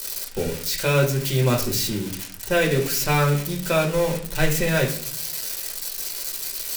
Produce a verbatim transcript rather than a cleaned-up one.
こう近づきますし、体力さん以下の対戦相手